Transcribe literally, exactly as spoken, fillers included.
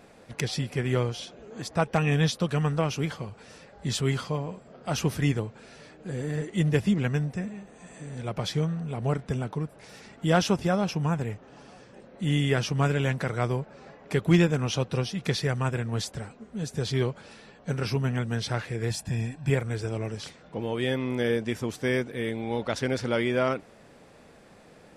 Que sí, que Dios está tan en esto que ha mandado a su Hijo, y su Hijo ha sufrido eh, indeciblemente eh, la pasión, la muerte en la cruz, y ha asociado a su madre, y a su madre le ha encargado que cuide de nosotros y que sea madre nuestra. Este ha sido, en resumen, el mensaje de este Viernes de Dolores. Como bien eh, dice usted, en ocasiones en la vida